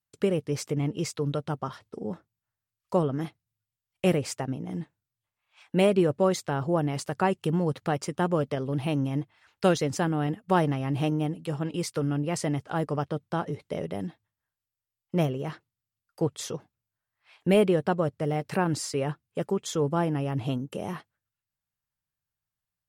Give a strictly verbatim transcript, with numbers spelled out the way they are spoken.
Spiritistinen istunto tapahtuu. kolme. Eristäminen. Medio poistaa huoneesta kaikki muut paitsi tavoitellun hengen, toisin sanoen vainajan hengen, johon istunnon jäsenet aikovat ottaa yhteyden. neljä. Kutsu. Medio tavoittelee transsia ja kutsuu vainajan henkeä.